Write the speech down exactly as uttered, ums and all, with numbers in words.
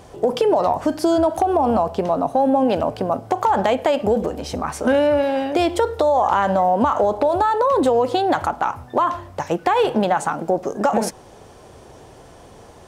お着物、普通の顧問のお着物、訪問着のお着物とかはだいたいごぶにします。でちょっとあの、まあ、大人の上品な方はだいたい皆さんごぶがおすすめ。